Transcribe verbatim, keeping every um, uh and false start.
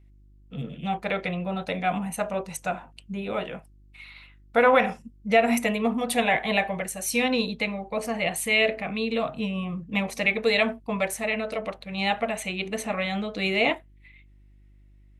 Mm, No creo que ninguno tengamos esa potestad, digo yo. Pero bueno, ya nos extendimos mucho en la, en la conversación y, y tengo cosas de hacer, Camilo, y me gustaría que pudiéramos conversar en otra oportunidad para seguir desarrollando tu idea.